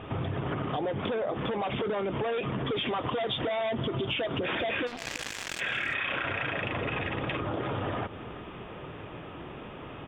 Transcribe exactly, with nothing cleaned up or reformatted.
I'm going to put, put my foot on the brake, push my clutch down, put the truck in second.